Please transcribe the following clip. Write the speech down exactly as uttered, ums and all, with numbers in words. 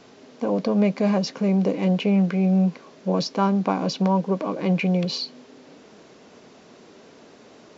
The automaker has claimed the engineering was done by a small group of engineers.